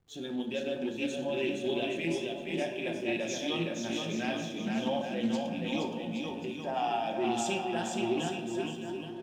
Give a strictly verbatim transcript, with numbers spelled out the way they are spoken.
En el Mundial de Atletismo de Budapest, era que la Federación Nacional no envió esta velocista